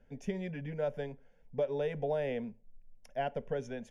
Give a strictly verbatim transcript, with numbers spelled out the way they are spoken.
continue to do nothing but lay blame at the president's